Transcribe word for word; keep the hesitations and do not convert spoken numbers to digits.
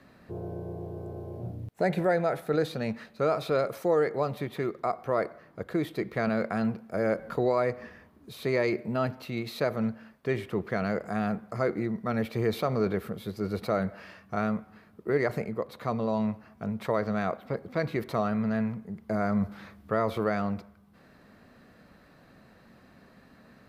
Thank you very much for listening. So that's a Fouric one two two upright acoustic piano and a Kawai C A ninety-seven digital piano, and I hope you managed to hear some of the differences of the tone. Um, really, I think you've got to come along and try them out. P plenty of time, and then um, browse around